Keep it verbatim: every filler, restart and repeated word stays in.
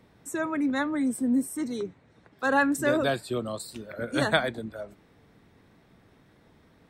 So many memories in this city, but I'm so... That, that's your nose. Yeah. I don't have...